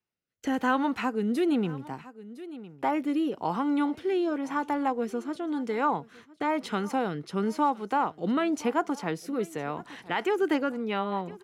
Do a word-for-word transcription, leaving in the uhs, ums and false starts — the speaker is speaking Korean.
자, 다음은 박은주님입니다. 딸들이 어학용 플레이어를 사달라고 해서 사줬는데요. 딸 전서연, 전서아보다 엄마인 제가 더 잘 쓰고 있어요. 라디오도 되거든요.